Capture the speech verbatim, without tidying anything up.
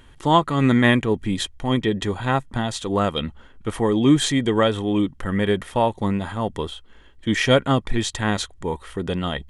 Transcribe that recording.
Clock on the mantelpiece pointed to half past eleven before Lucy the Resolute permitted Falkland the Helpless to shut up his task book for the night.